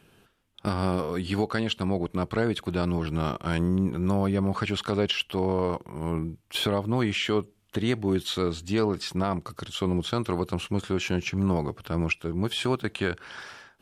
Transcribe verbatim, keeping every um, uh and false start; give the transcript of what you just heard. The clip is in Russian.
Его, конечно, могут направить куда нужно, но я вам хочу сказать, что все равно еще требуется сделать нам, как Координационному центру, в этом смысле очень-очень много, потому что мы все-таки